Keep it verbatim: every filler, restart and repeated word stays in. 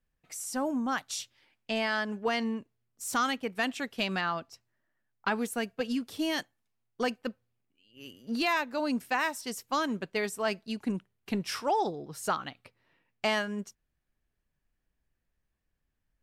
so much. And when Sonic Adventure came out, I was like, but you can't, like, the, yeah, going fast is fun, but there's like, you can control Sonic. And